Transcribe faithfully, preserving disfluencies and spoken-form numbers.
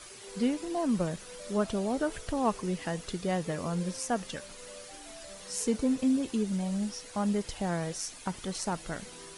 Do you remember what a lot of talk we had together on this subject? Sitting in the evenings on the terrace after supper,